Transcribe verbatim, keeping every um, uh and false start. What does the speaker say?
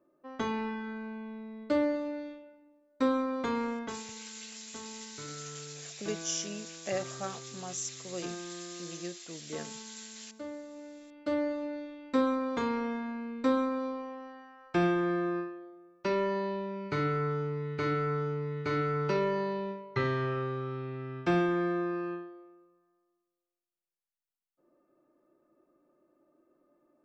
Включи «Эхо Москвы» в ютубе.